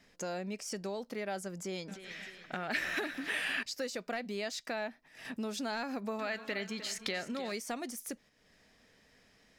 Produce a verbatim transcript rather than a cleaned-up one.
Миксидол три раза в день. Что еще? Пробежка нужна, бывает периодически. Ну и самодисциплина.